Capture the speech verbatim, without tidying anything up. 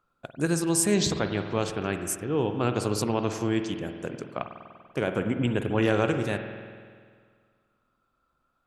全然その選手とかには詳しくないんですけど、まあなんかそのその場の雰囲気であったりとか、だからやっぱりみみんなで盛り上がるみたいな